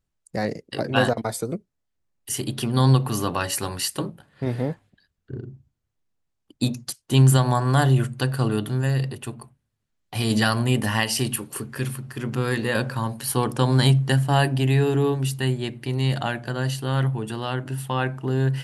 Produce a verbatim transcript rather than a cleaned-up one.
Yani ba- ne Ben zaman başladın? şey iki bin on dokuzda başlamıştım. Hı hı. İlk gittiğim zamanlar yurtta kalıyordum ve çok heyecanlıydı. Her şey çok fıkır fıkır böyle. Kampüs ortamına ilk defa giriyorum. İşte yepyeni arkadaşlar, hocalar bir farklı.